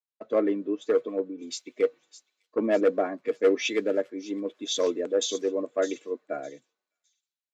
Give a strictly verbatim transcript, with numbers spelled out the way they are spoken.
alle industrie automobilistiche, come alle banche, per uscire dalla crisi molti soldi adesso devono farli fruttare.